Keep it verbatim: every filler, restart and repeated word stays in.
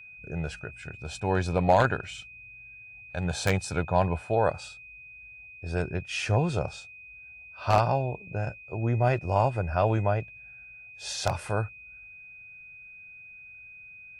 in the scriptures, the stories of the martyrs and the saints that have gone before us, is that it shows us how that we might love and how we might suffer